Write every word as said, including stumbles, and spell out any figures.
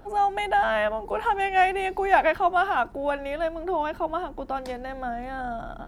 เศร้าไม่ได้มึงกูทำยังไงดีกูอยากให้เขามาหากูวันนี้เลยมึงโทรให้เขามาหากูตอนเย็นได้ไหมอ่ะ